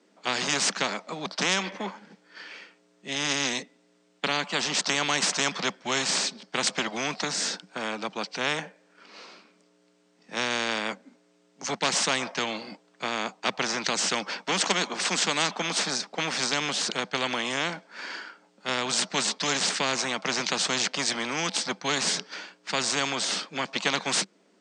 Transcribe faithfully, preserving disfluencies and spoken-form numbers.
arrisca o tempo e para que a gente tenha mais tempo depois para as perguntas é, da plateia. É, vou passar então a apresentação. Vamos funcionar como, como fizemos é, pela manhã. É, os expositores fazem apresentações de quinze minutos, depois fazemos uma pequena consulta